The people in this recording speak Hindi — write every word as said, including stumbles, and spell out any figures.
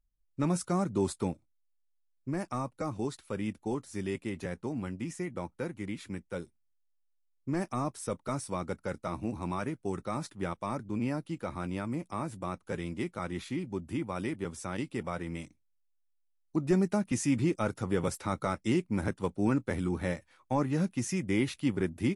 नमस्कार दोस्तों, मैं आपका होस्ट फरीदकोट जिले के जैतो मंडी से डॉक्टर गिरीश मित्तल। मैं आप सबका स्वागत करता हूं हमारे पॉडकास्ट व्यापार दुनिया की कहानियां में। आज बात करेंगे कार्यशील बुद्धि वाले व्यवसायी के बारे में। उद्यमिता किसी भी अर्थव्यवस्था का एक महत्वपूर्ण पहलू है और यह किसी देश की वृद्धि